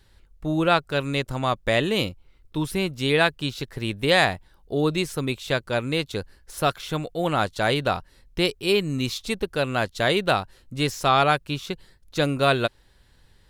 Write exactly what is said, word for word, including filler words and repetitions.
पूरा करने थमां पैह्‌लें, तुसें जेह्‌ड़ा किश खरीदेआ ऐ ओह्‌दी समीक्षा करने च सक्षम होना चाहिदा ते एह् निश्चत करना चाहिदा जे सारा किश चंगा लग्गा ।